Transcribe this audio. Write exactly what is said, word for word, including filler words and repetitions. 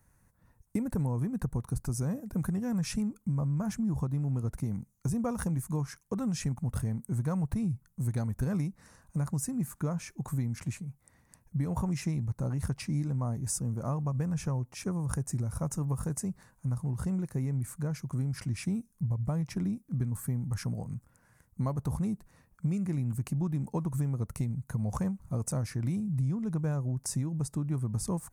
אם אתם אוהבים את הפודקאסט הזה, אתם כנראה אנשים ממש מיוחדים ומרתקים. אז אם בא לכם לפגוש עוד אנשים כמותכם, וגם אותי וגם את רלי, אנחנו עושים מפגש עוקבים שלישי. ביום חמישי, בתאריך התשיעי למאי עשרים וארבע, בין השעות שבע וחצי לאחת עשרה וחצי, אנחנו הולכים לקיים מפגש עוקבים שלישי בבית שלי בנופים בשומרון. מה בתוכנית? מינגלין וכיבוד עם עוד עוקבים מרתקים כמוכם, הרצאה שלי, דיון לגבי הערוץ, ציור בסטודיו ובסוף